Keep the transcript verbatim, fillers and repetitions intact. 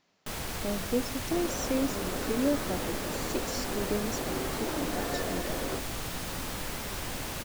The visitor says the video got six students and two adults injured.